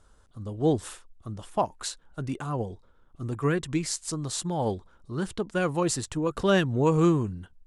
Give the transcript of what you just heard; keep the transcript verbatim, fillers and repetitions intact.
And the wolf, and the fox, and the owl, and the great beasts and the small, lift up their voices to acclaim Wahoon.